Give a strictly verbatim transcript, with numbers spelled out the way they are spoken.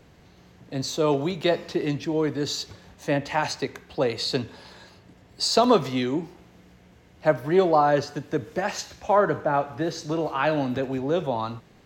And so we get to enjoy this fantastic place. And some of you have realized that the best part about this little island that we live on